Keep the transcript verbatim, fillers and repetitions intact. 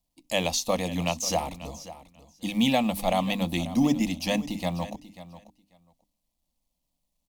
È la storia di un azzardo. Il Milan farà a meno dei due dirigenti che hanno